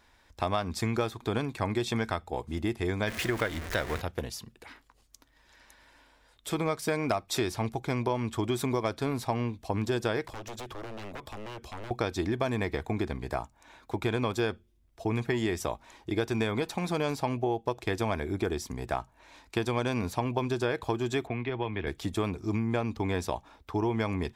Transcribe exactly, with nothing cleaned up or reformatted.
다만 증가 속도는 경계심을 갖고 미리 대응할 필요가 있다고 답변했습니다. 초등학생 납치, 성폭행범 조두순과 같은 성범죄자의 거주지 도로명과 건물 번호까지 일반인에게 공개됩니다. 국회는 어제 본회의에서 이 같은 내용의 청소년 성보호법 개정안을 의결했습니다. 개정안은 성범죄자의 거주지 공개 범위를 기존 읍면동에서 도로명 및